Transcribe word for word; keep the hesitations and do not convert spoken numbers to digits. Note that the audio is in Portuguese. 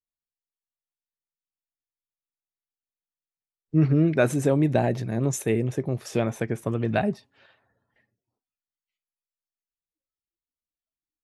Uhum, às vezes é umidade, né, não sei, não sei como funciona essa questão da umidade.